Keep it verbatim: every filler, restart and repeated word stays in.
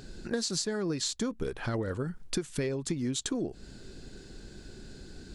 necessarily stupid, however, to fail to use tools.